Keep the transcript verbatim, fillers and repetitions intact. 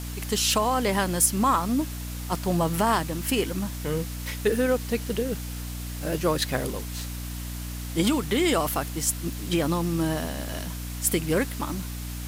tyckte Charlie, hennes man, att hon var värd en film. Mm. Hur, hur upptäckte du uh, Joyce Carol Oates? Det gjorde ju jag faktiskt genom uh, Stig Björkman.